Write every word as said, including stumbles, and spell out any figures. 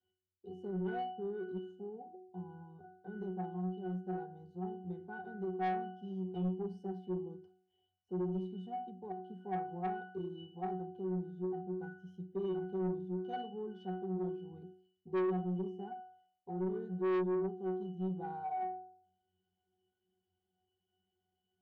Et c'est vrai qu'il faut euh, un des parents qui reste à la maison, mais pas un des parents qui impose ça sur l'autre. C'est des discussions qu'il faut, qu'il faut avoir et voir dans quelle mesure on peut participer, dans quelle mesure, quel rôle chacun doit jouer. Déterminer ça au lieu de l'autre qui dit bah